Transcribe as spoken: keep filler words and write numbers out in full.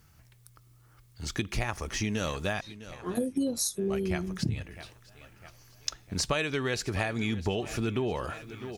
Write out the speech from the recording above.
As good Catholics, you know that by Catholic standards. In spite of the risk of having you bolt for the door,